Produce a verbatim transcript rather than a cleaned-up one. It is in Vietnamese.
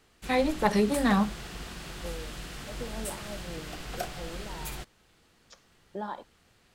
Hay đấy, bà thấy như nào? Ừ, nói chung là hai người, tôi thấy là loại